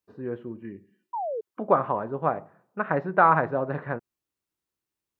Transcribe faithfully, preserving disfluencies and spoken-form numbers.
四月数据，不管好还是坏，那还是大家还是要再看。